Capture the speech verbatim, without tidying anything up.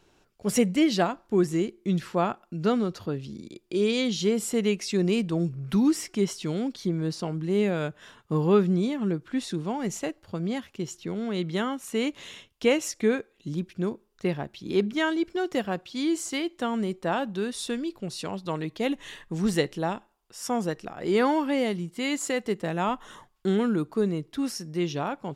qu'on s'est déjà posé une fois dans notre vie. Et j'ai sélectionné donc douze questions qui me semblaient euh, revenir le plus souvent. Et cette première question, eh bien, c'est qu'est-ce que l'hypnothérapie ? Eh bien, l'hypnothérapie, c'est un état de semi-conscience dans lequel vous êtes là sans être là. Et en réalité, cet état-là, on le connaît tous déjà quand